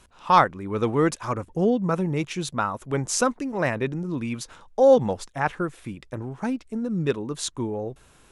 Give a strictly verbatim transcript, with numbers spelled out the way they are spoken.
Hardly were the words out of Old Mother Nature's mouth when something landed in the leaves almost at her feet and right in the middle of school.